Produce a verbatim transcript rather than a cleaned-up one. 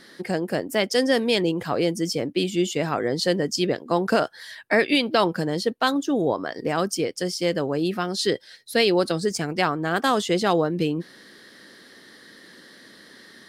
肯肯在真正面临考验之前必须学好人生的基本功课，而运动可能是帮助我们了解这些的唯一方式，所以我总是强调拿到学校文凭